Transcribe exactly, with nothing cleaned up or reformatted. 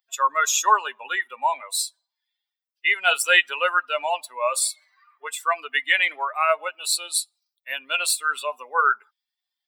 which are most surely believed among us, even as they delivered them unto us, which from the beginning were eyewitnesses and ministers of the word.